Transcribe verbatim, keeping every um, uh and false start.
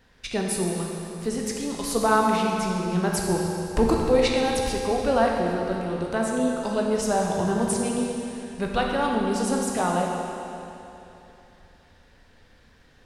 Pojištěncům, fyzickým osobám žijícím v Německu. Pokud pojištěnec při koupi léků vyplnil dotazník ohledně svého onemocnění, vyplatila mu nizozemská lék